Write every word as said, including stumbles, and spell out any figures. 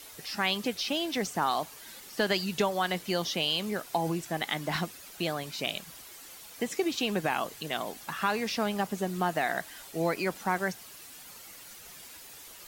trying to change yourself so that you don't want to feel shame, you're always going to end up feeling shame. This could be shame about, you know, how you're showing up as a mother or your progress